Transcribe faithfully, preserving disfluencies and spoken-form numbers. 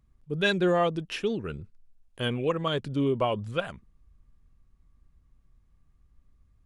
But then there are the children, and what am I to do about them?